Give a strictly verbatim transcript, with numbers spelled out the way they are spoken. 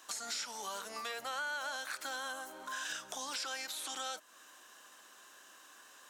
Шуағыңмен ақтан қол жайып сұрады